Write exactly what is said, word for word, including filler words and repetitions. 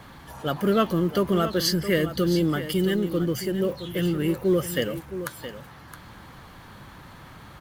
La prueba contó con la presencia de Tommy McKinnon conduciendo el vehículo cero.